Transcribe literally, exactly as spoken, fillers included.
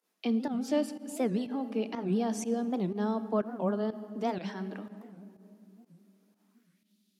Entonces se dijo que había sido envenenado por orden de Alejandro.